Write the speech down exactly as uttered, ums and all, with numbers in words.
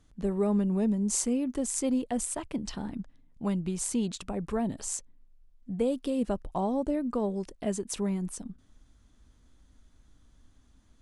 The Roman women saved the city a second time when besieged by Brennus. They gave up all their gold as its ransom.